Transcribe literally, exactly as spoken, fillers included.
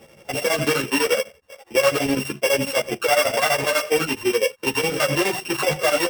Antônio Oliveira, guarda municipal de Sapucaia, Bárbara Oliveira. Pedimos a Deus que fortaleça